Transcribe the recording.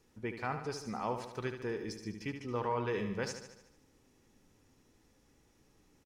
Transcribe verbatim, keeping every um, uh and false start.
bekanntesten Auftritte ist die Titelrolle im Western